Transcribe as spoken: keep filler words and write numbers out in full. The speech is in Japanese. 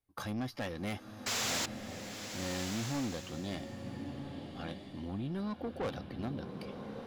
買いましたよね。えー、日本だとね、あれ、森永ココアだっけなんだっけ